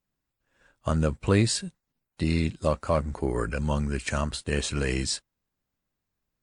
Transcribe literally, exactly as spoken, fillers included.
On the Place de la Concorde, among the Champs Elysees,